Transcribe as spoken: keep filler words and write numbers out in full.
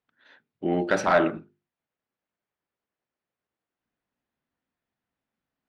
وكاس عالم.